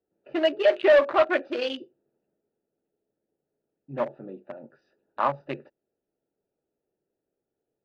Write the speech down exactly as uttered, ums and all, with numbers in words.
Can I get you a cup of tea? Not for me, thanks. I'll stick to